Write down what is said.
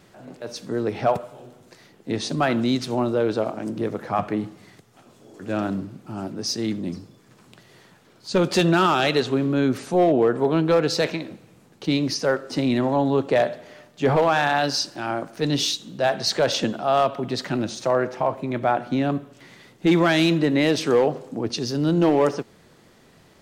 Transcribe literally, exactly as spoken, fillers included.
I think that's really helpful. If somebody needs one of those, I can give a copy before we're done uh, this evening. So tonight, as we move forward, we're going to go to Second Kings thirteen, and we're going to look at Jehoahaz. Uh, finish that discussion up. We just kind of started talking about him. He reigned in Israel, which is in the north.